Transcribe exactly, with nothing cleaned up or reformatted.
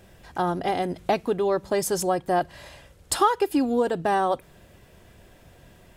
um, and Ecuador, places like that. Talk, if you would, about